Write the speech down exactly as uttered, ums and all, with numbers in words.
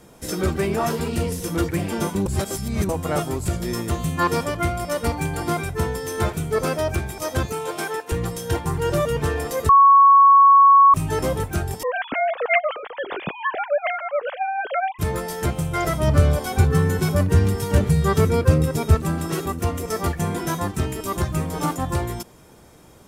Isso, meu bem, olha isso, meu bem, tudo acima pra você.